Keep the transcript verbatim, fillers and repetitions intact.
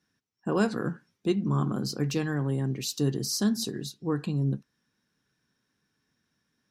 However, big mamas are generally understood as sensors working in the